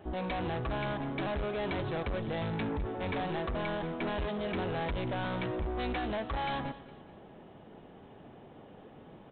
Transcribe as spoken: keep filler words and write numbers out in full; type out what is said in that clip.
Enganasa, narugana chokotem. Enganasa, naranyil malaikam. Enganasa.